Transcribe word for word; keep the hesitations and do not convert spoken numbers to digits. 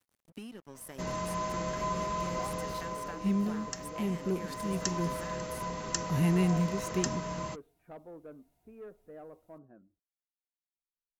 Himlen er en blåstribet luft, og han er en lille sten.